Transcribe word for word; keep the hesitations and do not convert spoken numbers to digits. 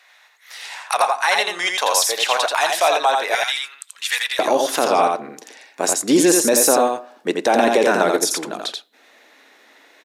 Aber einen Mythos werde ich heute ein für alle Mal beerdigen und ich werde dir auch verraten, was dieses Messer mit deiner Geldanlage zu tun hat.